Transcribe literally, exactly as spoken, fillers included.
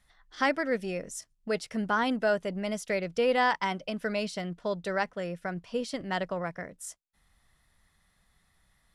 Hybrid reviews, which combine both administrative data and information pulled directly from patient medical records.